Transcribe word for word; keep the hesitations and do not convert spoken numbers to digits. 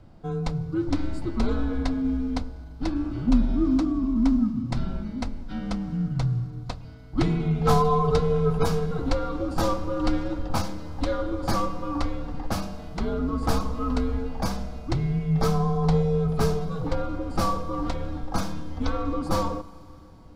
Release the blade. We all live in a yellow submarine, yellow submarine, yellow submarine. We all live in a yellow submarine, yellow submarine.